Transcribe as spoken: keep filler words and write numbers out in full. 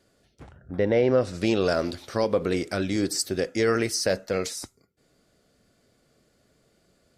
The name of Vinland probably alludes to the early settlers.